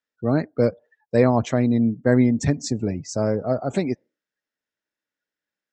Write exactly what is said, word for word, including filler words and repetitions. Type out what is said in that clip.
right? But they are training very intensively. So I, I think it's